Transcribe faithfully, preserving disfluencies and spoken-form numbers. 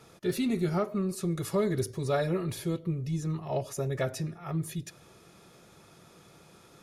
Delphine gehörten zum Gefolge des Poseidon und führten diesem auch seine Gattin Amphitrite.